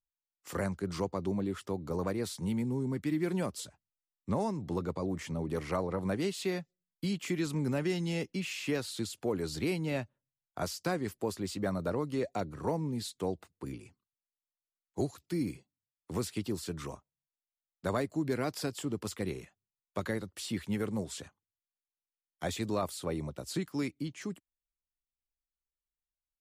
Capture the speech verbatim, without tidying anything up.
Фрэнк и Джо подумали, что головорез неминуемо перевернется, но он благополучно удержал равновесие и через мгновение исчез из поля зрения, оставив после себя на дороге огромный столб пыли. «Ух ты!» — восхитился Джо. «Давай-ка убираться отсюда поскорее, пока этот псих не вернулся». Оседлав свои мотоциклы и чуть